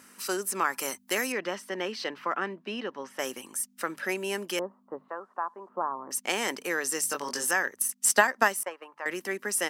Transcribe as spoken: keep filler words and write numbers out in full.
Foods Market. They're your destination for unbeatable savings, from premium gifts to show-stopping flowers and irresistible desserts. Start by saving thirty-three percent